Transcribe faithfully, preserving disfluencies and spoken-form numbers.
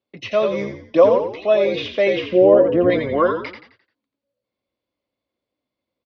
tell you don't play Space War during work?